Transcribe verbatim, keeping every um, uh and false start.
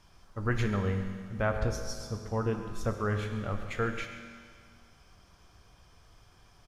Originally, Baptists supported separation of church